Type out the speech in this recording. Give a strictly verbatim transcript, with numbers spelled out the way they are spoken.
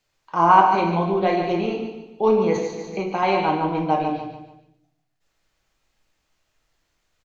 Ahape modura igeri, oinez eta egan omen dabil.